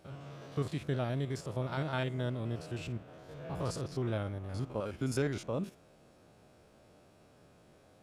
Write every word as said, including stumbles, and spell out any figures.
durfte ich mir da einiges davon aneignen und inzwischen auch was dazu lernen. Ja. Super, ich bin sehr gespannt.